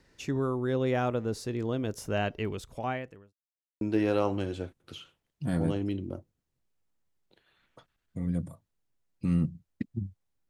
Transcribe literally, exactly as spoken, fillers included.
you were really out of the city limits, that it was quiet. There was... de yer almayacaktır. Evet. Ona eminim ben. Öyle bak. Hmm.